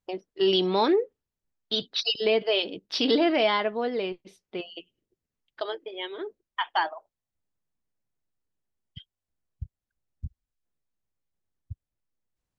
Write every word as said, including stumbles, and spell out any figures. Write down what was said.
es limón y chile de, chile de árbol, este, ¿cómo se llama? Asado.